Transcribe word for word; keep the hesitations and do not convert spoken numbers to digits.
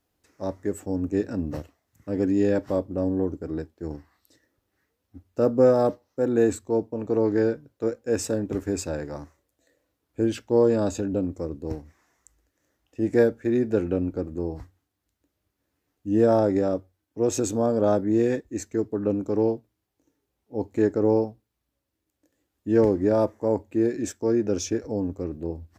आपके फ़ोन के अंदर, अगर ये ऐप आप डाउनलोड कर लेते हो। तब आप पहले इसको ओपन करोगे तो ऐसा इंटरफेस आएगा, फिर इसको यहाँ से डन कर दो, ठीक है, फिर इधर डन कर दो। ये आ गया, प्रोसेस मांग रहा, अब ये इसके ऊपर डन करो, ओके करो, ये हो गया आपका ओके। इसको इधर से ऑन कर दो।